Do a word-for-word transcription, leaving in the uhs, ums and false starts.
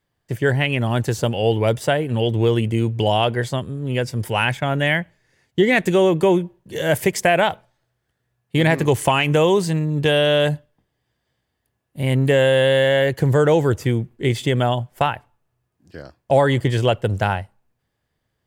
If you're hanging on to some old website, an old Willy Do blog or something, you got some Flash on there, you're going to have to go go uh, fix that up. You're going to have to go find those and uh, and uh, convert over to H T M L five. Yeah. Or you could just let them die.